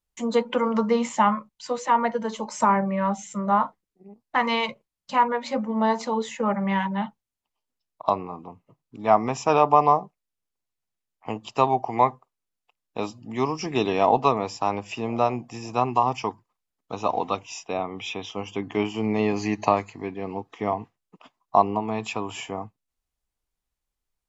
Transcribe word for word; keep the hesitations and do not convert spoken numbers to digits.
düşünecek durumda değilsem sosyal medya da çok sarmıyor aslında. Hani kendime bir şey bulmaya çalışıyorum yani. Anladım. Ya mesela bana hani kitap okumak ya yorucu geliyor ya. O da mesela hani filmden, diziden daha çok mesela odak isteyen bir şey. Sonuçta gözünle yazıyı takip ediyorsun, okuyorsun, anlamaya çalışıyorsun.